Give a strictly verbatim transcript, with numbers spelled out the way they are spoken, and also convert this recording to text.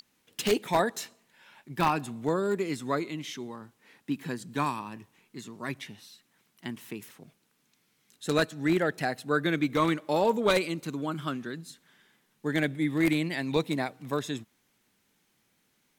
Take heart. God's word is right and sure because God is righteous and faithful. So let's read our text. We're going to be going all the way into the one hundreds. We're going to be reading and looking at verses